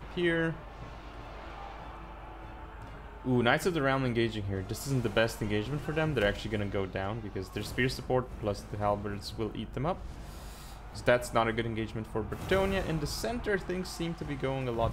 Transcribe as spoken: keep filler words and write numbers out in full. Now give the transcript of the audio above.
here. Ooh, Knights of the Realm engaging here. This isn't the best engagement for them. They're actually going to go down because their spear support plus the halberds will eat them up. So that's not a good engagement for Bretonnia. In the center, things seem to be going a lot